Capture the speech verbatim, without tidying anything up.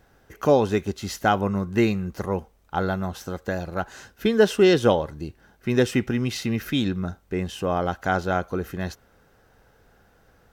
cose che ci stavano dentro alla nostra terra, fin dai suoi esordi, fin dai suoi primissimi film, penso alla Casa con le finestre